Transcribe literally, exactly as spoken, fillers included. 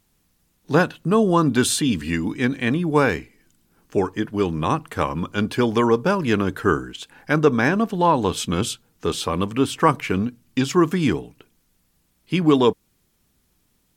Let no one deceive you in any way, for it will not come until the rebellion occurs, and the man of lawlessness, the son of destruction, is revealed. He will